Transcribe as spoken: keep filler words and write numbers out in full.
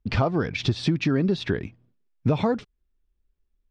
coverage to suit your industry. The Hartford